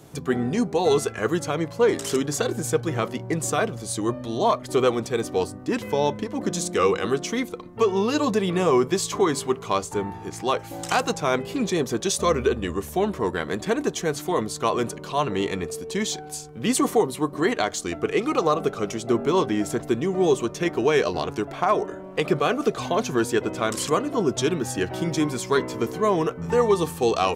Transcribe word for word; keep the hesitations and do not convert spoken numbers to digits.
to bring new balls every time he played, so he decided to simply have the inside of the sewer blocked so that when tennis balls did fall, people could just go and retrieve them. But little did he know, this choice would cost him his life. At the time, King James had just started a new reform program intended to transform Scotland's economy and institutions. These reforms were great actually, but angered a lot of the country's nobility since the new rules would take away a lot of their power. And combined with the controversy at the time surrounding the legitimacy of King James's right to the throne, there was a full-out